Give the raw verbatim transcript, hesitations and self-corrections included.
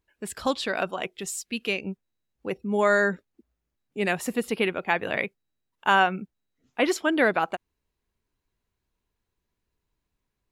this culture of like just speaking with more, you know, sophisticated vocabulary. Um, I just wonder about that.